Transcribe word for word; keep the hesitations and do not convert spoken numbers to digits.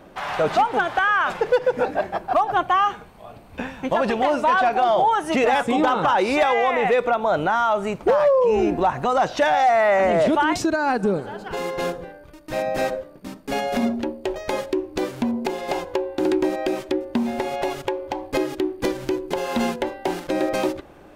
Vamos cantar? Vamos cantar? Vamos de música, Thiagão? Direto Sim, da Bahia, Xé. O homem veio pra Manaus e tá uh! aqui, largando a Xé! Junto misturado! Já, já.